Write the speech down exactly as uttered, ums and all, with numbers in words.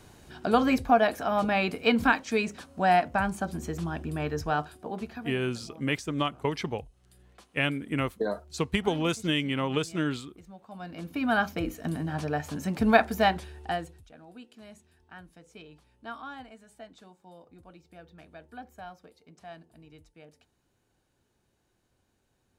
A lot of these products are made in factories where banned substances might be made as well, but we'll be covering is makes them not coachable. And, you know, yeah. so people listening, you know, listeners... It's more common in female athletes and in adolescents and can represent as general weakness and fatigue. Now, iron is essential for your body to be able to make red blood cells, which in turn are needed to be able to...